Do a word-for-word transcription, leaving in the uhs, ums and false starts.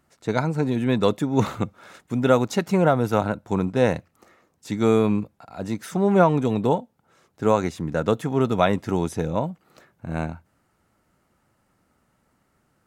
제가 항상 요즘에 너튜브 분들하고 채팅을 하면서 보는데 지금 아직 이십 명 정도 들어와 계십니다. 너튜브로도 많이 들어오세요. 아.